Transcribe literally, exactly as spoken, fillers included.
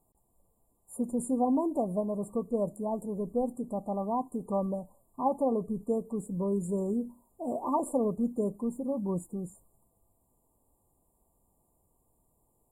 Successivamente vennero scoperti altri reperti catalogati come Australopithecus boisei e Australopithecus robustus.